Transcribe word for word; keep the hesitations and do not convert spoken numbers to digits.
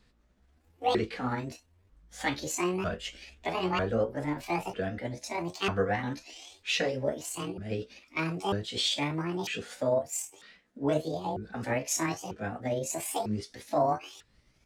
Really kind. Thank you so much. But anyway, look, without further ado, I'm going to turn the camera around, show you what you sent me, and uh, just share my initial thoughts with you. I'm very excited about these. I've seen these before.